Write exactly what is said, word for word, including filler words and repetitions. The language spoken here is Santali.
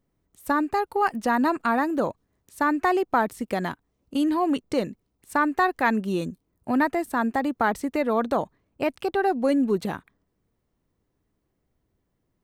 ᱥᱟᱱᱛᱟᱲ ᱠᱚᱣᱟᱜ ᱡᱟᱱᱟᱢ ᱟᱲᱟᱝ ᱫᱚ ᱥᱟᱱᱛᱟᱞᱤ ᱯᱟᱹᱨᱥᱤ ᱠᱟᱱᱟ᱾ ᱤᱧᱦᱚᱸ ᱢᱤᱫᱴᱟᱝ ᱥᱟᱱᱛᱟᱲ ᱠᱟᱱ ᱜᱤᱭᱟᱹᱧ, ᱚᱱᱟᱛᱮ ᱥᱟᱱᱛᱟᱲᱤ ᱯᱟᱹᱨᱥᱤ ᱛᱮ ᱨᱚᱲ ᱫᱚ ᱮᱴᱠᱮᱴᱚᱬᱮ ᱵᱟᱹᱧ ᱵᱩᱡᱷᱟ᱾